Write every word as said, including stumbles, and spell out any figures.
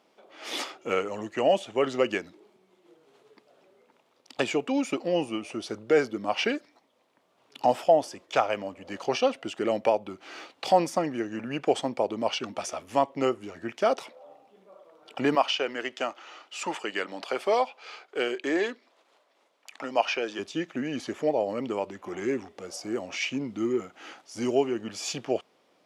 euh, en l'occurrence Volkswagen. Et surtout, ce onze, ce, cette baisse de marché, en France, c'est carrément du décrochage, puisque là, on part de trente-cinq virgule huit pour cent de part de marché, on passe à vingt-neuf virgule quatre pour cent. Les marchés américains souffrent également très fort, euh, et le marché asiatique, lui, il s'effondre avant même d'avoir décollé. Vous passez en Chine de zéro virgule six pour cent.